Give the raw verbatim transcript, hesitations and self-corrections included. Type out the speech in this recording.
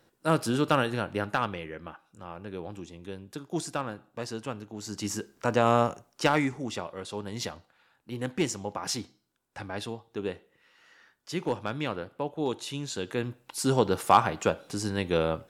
那只是说，当然这个两大美人嘛，那那个王祖贤跟这个故事，当然《白蛇传》这故事，其实大家家喻户晓、耳熟能详。你能变什么把戏？坦白说，对不对？结果蛮妙的，包括青蛇跟之后的《法海传》，这是那个